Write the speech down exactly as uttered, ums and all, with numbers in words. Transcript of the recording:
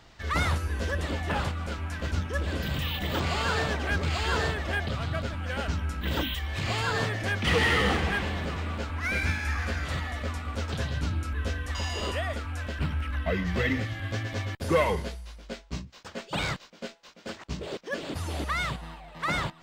Are you ready? Go!